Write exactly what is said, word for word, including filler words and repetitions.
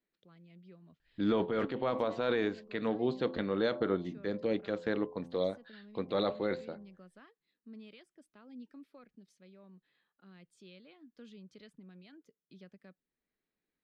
плане объемов. Lo peor que pueda Поэтому pasar es закрывая que no глаза, guste o que no lea, я pero el intento четко hay que hacerlo con просто с toda, этого con момента, toda la когда я закрыла fuerza. мне глаза, мне резко стало некомфортно в своем а, теле. Тоже интересный момент. И я такая